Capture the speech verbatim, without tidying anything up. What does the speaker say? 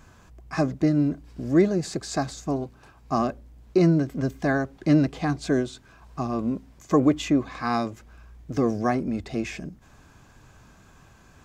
have been really successful uh, in the, the therapy, in the cancers um, for which you have the right mutation.